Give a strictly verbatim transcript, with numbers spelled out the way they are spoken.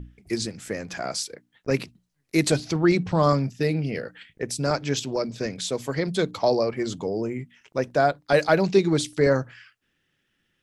isn't fantastic. Like, it's a three-pronged thing here. It's not just one thing. So for him to call out his goalie like that, I, I don't think it was fair